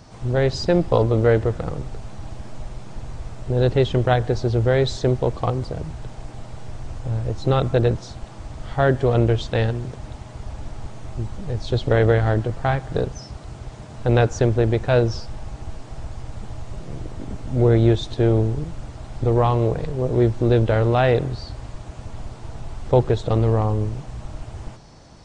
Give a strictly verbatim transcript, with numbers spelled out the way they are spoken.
Very simple, but very profound. Meditation practice is a very simple concept. Uh, it's not that it's hard to understand. It's just very, very hard to practice. And that's simply because we're used to the wrong way. We've lived our lives focused on the wrong